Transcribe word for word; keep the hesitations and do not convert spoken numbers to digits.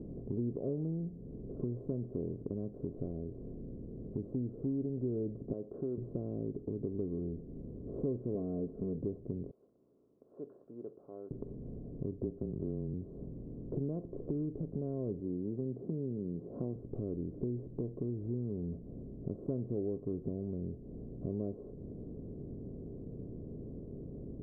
Leave only for essentials and exercise. Receive food and goods by curbside or delivery. Socialize from a distance, six feet apart or different rooms. Connect through technology using Teams, House Party, Facebook, or Zoom. Essential workers only, unless